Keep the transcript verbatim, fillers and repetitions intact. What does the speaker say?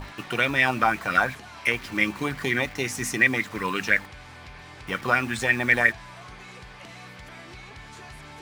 Tutturamayan bankalar ek menkul kıymet tesisine mecbur olacak. Yapılan düzenlemeler